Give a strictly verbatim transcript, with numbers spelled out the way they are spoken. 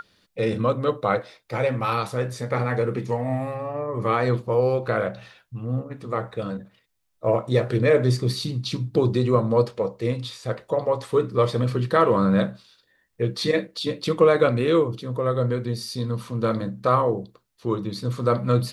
É irmão do meu pai. Cara, é massa. Aí sentava na garupa e vão, vai, eu vou, cara. Muito bacana. Ó, e a primeira vez que eu senti o poder de uma moto potente, sabe qual moto foi? Lógico, também foi de carona, né? Eu tinha, tinha, tinha um colega meu, tinha um colega meu do ensino fundamental, foi do ensino fundamental,